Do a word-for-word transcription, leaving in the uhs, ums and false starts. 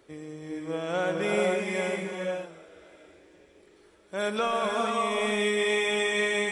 الهی